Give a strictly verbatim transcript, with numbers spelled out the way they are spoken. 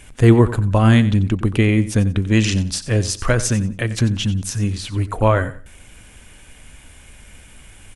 They were combined into brigades and divisions as pressing exigencies required.